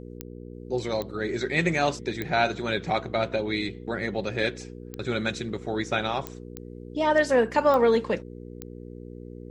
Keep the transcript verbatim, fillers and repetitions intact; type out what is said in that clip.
Those are all great. Is there anything else that you had that you wanted to talk about that we weren't able to hit, that you want to mention before we sign off? Yeah, there's a couple of really quick